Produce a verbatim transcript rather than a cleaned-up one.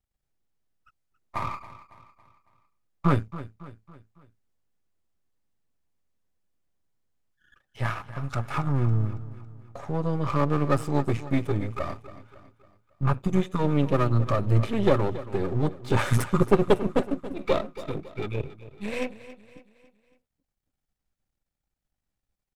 はい。いや、なんか多分、行動のハードルがすごく低いというか、やってる人を見たらなんかできるじゃろうって思っちゃうところがなんか、そうですよね。